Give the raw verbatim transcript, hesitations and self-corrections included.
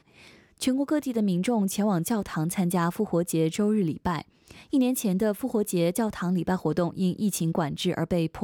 全国各地的民众前往教堂参加复活节周日礼拜。一年前的复活节教堂礼拜活动因疫情管制而被迫